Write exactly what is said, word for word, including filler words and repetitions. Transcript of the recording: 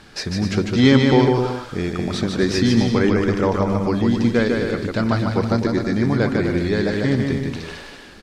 Hace mucho tiempo, eh, como siempre decimos, por ahí los que trabajamos en política, el capital más importante que tenemos es la credibilidad de la gente.